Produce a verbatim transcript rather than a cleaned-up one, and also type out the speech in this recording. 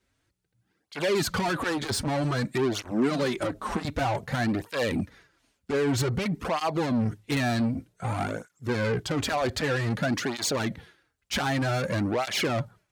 Today's car courageous moment is really a creep out kind of thing. There's a big problem in uh, the totalitarian countries like China and Russia